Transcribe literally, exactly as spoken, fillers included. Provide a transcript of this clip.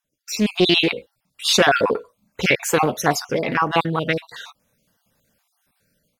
T V show pics that I'm obsessed with right now that I'm loving.